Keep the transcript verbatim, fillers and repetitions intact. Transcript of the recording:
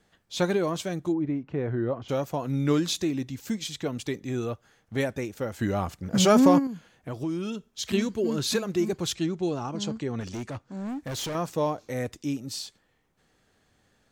Så kan det også være en god idé, kan jeg høre, at sørge for at nulstille de fysiske omstændigheder hver dag før fyreaften. At sørge for at rydde skrivebordet, selvom det ikke er på skrivebordet, arbejdsopgaverne ligger. At sørge for, at ens